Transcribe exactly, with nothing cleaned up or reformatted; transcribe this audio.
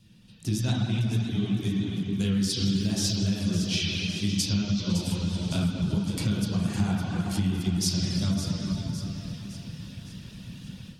Does that mean that you, there is sort of less leverage in terms of um, what the Kurds might have via the second council?